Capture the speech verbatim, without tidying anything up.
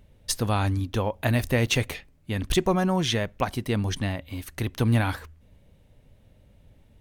Investování do NFTček. Jen připomenu, že platit je možné i v kryptoměnách.